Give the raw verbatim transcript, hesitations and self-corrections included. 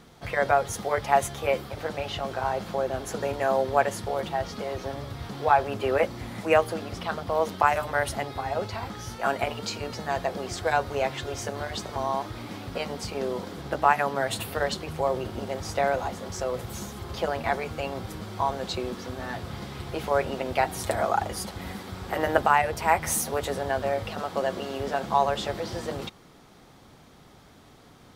Care about Sport Test Kit informational guide for them so they know what a sport test is and why we do it. We also use chemicals, Biomerse and Biotex. On any tubes and that that we scrub, we actually submerge them all into the Biomerse first before we even sterilize them. So it's killing everything on the tubes and that before it even gets sterilized. And then the Biotex, which is another chemical that we use on all our surfaces in between.